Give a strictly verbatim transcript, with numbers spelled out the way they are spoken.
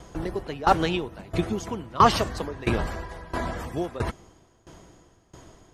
बोलने को तैयार नहीं होता है क्योंकि उसको ना शब्द समझ नहीं आता। वो